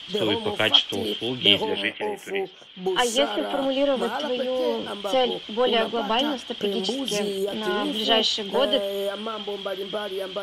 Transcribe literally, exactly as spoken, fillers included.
что и по качеству услуги и для жителей и туристов. А если формулировать твою цель более глобально, стратегически на ближайшие годы,